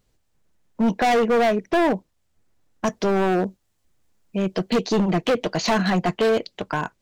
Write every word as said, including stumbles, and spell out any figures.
にかいぐらいと、あと、えっと、北京だけとか上海だけとか